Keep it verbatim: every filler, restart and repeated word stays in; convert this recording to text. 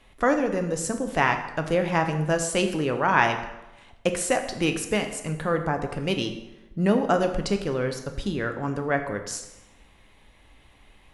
Further than the simple fact of their having thus safely arrived, except the expense incurred by the committee, no other particulars appear on the records.